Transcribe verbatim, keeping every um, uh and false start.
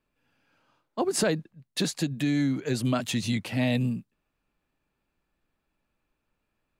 I would say just to do as much as you can